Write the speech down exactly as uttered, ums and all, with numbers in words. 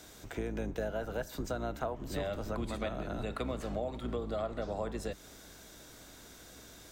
Okay, denn der Rest von seiner Taubenzucht, ja, was sagt gut, man ich meine, da? Da können wir uns ja morgen drüber unterhalten, aber heute ist er